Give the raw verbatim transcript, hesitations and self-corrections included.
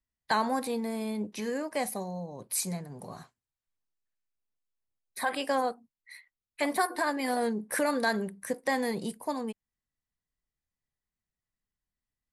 나머지는 뉴욕에서 지내는 거야. 자기가 괜찮다면, 그럼 난 그때는 이코노미,